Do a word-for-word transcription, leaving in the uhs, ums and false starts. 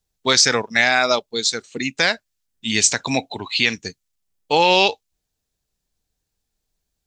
Puede ser horneada o puede ser frita y está como crujiente. O